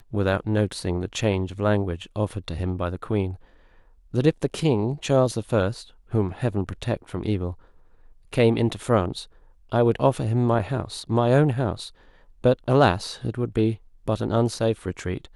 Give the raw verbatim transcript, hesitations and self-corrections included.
without noticing the change of language offered to him by the queen, that if the king, Charles the First, whom heaven protect from evil, came into France, I would offer him my house, my own house, but, alas, it would be but an unsafe retreat,